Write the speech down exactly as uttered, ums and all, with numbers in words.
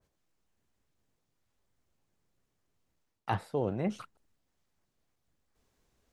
あ、そうね。